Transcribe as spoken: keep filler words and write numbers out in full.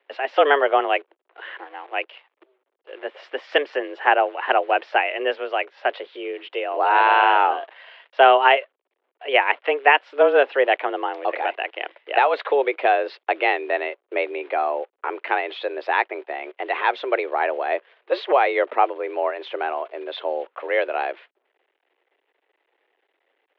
I still remember going to, like, I don't know, like, the, the Simpsons had a had a website, and this was, like, such a huge deal. Wow. Uh, so I, yeah, I think that's, those are the three that come to mind when we okay. think about that camp. Yeah. That was cool because, again, then it made me go, I'm kind of interested in this acting thing, and to have somebody right away, this is why you're probably more instrumental in this whole career that I've